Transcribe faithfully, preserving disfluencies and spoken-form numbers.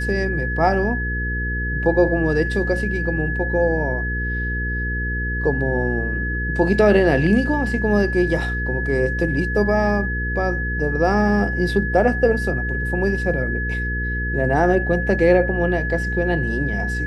me paro, un poco como, de hecho, casi que como un poco, como un poquito adrenalínico, así como de que ya, como que estoy listo para, pa, de verdad, insultar a esta persona, porque fue muy desagradable. De la nada me di cuenta que era como una, casi que una niña, así.